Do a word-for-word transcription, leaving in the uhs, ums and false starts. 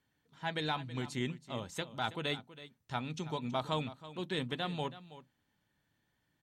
hai mươi lăm mười chín ở séc ba quyết định, thắng Trung Quốc ba không, đội tuyển Việt Nam một.